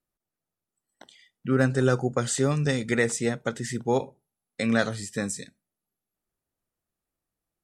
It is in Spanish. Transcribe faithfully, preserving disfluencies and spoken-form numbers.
Durante la ocupación de Grecia participó en la Resistencia.